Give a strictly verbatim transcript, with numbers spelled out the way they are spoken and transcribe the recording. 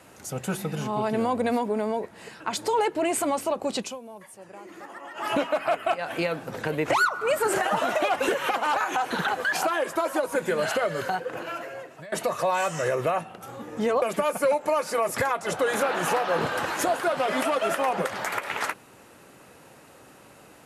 Samo čuješ što drži kutiju? Ne mogu, ne mogu, ne mogu. A što lepo nisam ostala kući, čuvam ovce, brate. Ja, kad bi... Nisam smela. Šta je, šta si osjetila, šta je ono? Nešto hladno, jel da? Jel? Šta se uplašila, skače, što izvadi slobodno? Šta ste da izvadi slobodno?